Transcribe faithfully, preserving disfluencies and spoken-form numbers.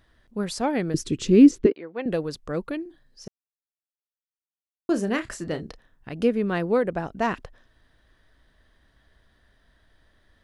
"We're sorry, Mister Chase, that your window was broken." It was an accident. I give you my word about that.